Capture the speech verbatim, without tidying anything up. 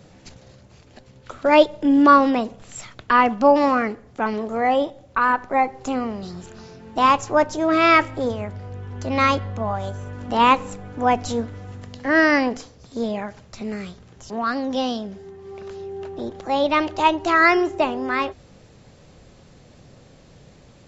Great moments are born from great opportunities. That's what you have here tonight, boys. That's what you earned here tonight. One game. We played them ten times, they might